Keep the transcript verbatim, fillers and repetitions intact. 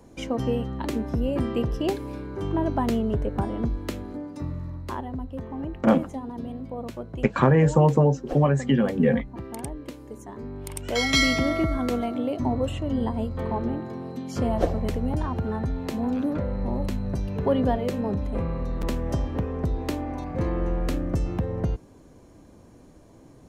শপে গিয়ে দেখে আপনারা বানিয়ে নিতে পারেন। আর আমাকে কমেন্ট করে জানাবেন পরবর্তী আপনারা দেখতে চান। এবং ভিডিওটি ভালো লাগলে অবশ্যই লাইক কমেন্ট শেয়ার করে দেবেন আপনার বন্ধু ও পরিবারের মধ্যে।